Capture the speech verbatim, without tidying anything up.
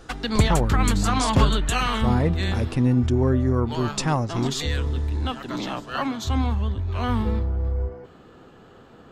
Power Pride, I can endure your brutalities.